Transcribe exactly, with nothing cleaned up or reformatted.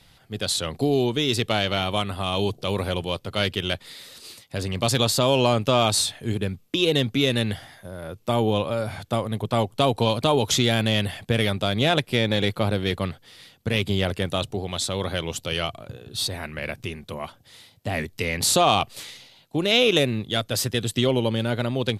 mitäs se on, kuu viisi päivää vanhaa uutta urheiluvuotta kaikille. Helsingin Pasilassa ollaan taas yhden pienen pienen äh, tauo, äh, tau, niin kuin tau, tauko, tauoksi jääneen perjantain jälkeen, eli kahden viikon breikin jälkeen taas puhumassa urheilusta, ja sehän meidät intoa täyteen saa. Kun eilen, ja tässä tietysti joululomien aikana muuten